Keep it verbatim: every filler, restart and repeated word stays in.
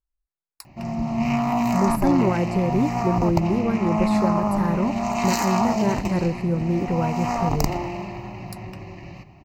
Musaimo wa Njeri nĩ mũini wa nyĩmbo cia mataro na ainaga na rũthiomi rwa Gĩkũyũ.